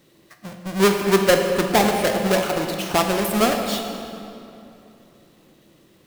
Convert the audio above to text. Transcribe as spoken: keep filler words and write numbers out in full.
with, with the, the benefit of not having to travel as much.